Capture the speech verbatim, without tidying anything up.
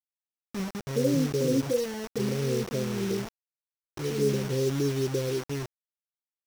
The whole movie about it.